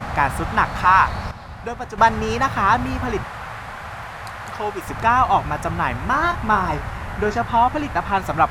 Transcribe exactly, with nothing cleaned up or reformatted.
การสุดหนักค่ะโดยปัจจุบันนี้นะคะมีผลิตโควิด สิบเก้า ออกมาจำหน่ายมากมายโดยเฉพาะผลิตภัณฑ์สำหรับ